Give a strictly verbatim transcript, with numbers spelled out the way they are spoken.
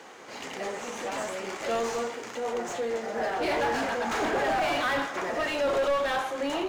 Don't look, don't look straight into that. Yeah. Okay, I'm putting a little Vaseline